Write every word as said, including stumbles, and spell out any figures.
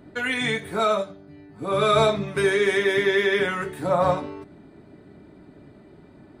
America, America.